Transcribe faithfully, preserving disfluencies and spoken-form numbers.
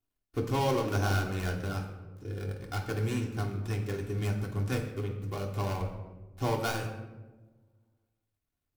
På tal om det här med att eh, akademin kan tänka lite metakontext och inte bara ta, ta verk,